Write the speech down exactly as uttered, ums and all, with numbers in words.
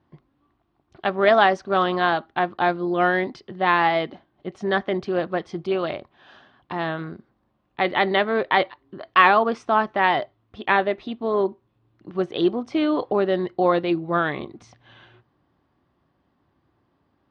I've realized growing up, I've I've learned that it's nothing to it but to do it. Um, I I never I I always thought that either people was able to or then or they weren't.